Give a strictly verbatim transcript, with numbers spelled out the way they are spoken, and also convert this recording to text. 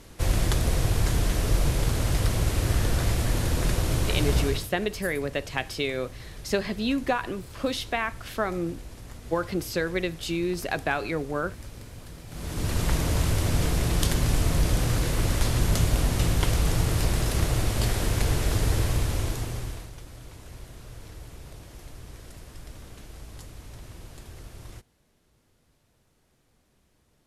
In a Jewish cemetery with a tattoo. So have you gotten pushback from more conservative Jews about your work?